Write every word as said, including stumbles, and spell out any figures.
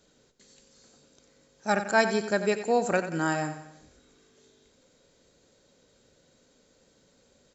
аркадий кобяков родная